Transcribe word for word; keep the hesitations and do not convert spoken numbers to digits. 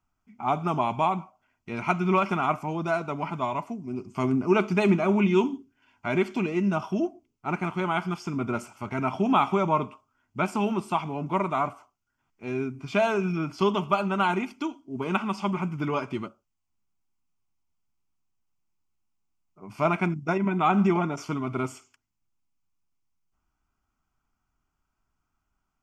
قعدنا مع بعض، يعني لحد دلوقتي انا عارفه هو ده اقدم واحد اعرفه من فمن اولى ابتدائي، من اول يوم عرفته، لان اخوه، انا كان اخويا معايا في نفس المدرسه، فكان اخوه مع اخويا برضه، بس هو مش صاحبه، هو مجرد عارفه. آه، تشاء الصدف بقى ان انا عرفته وبقينا احنا اصحاب لحد دلوقتي بقى. فانا كان دايما عندي ونس في المدرسه.